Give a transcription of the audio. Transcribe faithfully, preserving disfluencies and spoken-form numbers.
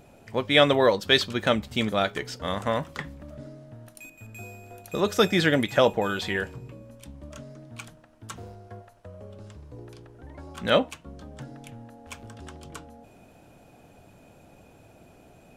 What beyond the world? Space will become Team Galactics. Uh-huh. It looks like these are going to be teleporters here. No?